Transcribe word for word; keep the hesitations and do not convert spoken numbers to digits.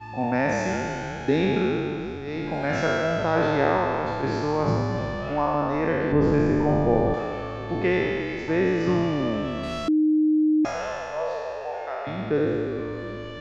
comece dentro e comece a contagiar as pessoas com a maneira que você se comporta. Porque às vezes o